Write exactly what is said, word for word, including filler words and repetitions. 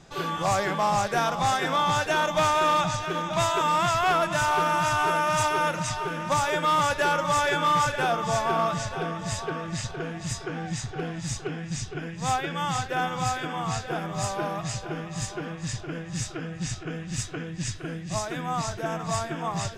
وای مادر وای مادر وای مادر وای مادر وای مادر وای مادر وای مادر وای مادر وای مادر